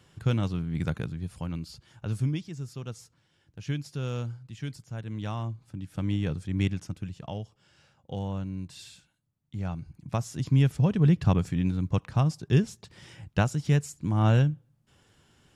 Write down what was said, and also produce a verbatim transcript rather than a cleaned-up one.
können. Also wie gesagt, also wir freuen uns. Also für mich ist es so, dass das schönste, die schönste Zeit im Jahr für die Familie, also für die Mädels natürlich auch. Und ja, was ich mir für heute überlegt habe für diesen Podcast ist, dass ich jetzt mal